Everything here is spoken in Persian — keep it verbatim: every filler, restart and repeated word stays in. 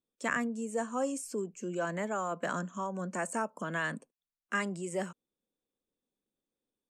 که انگیزه های سودجویانه را به آنها منتسب کنند. انگیزه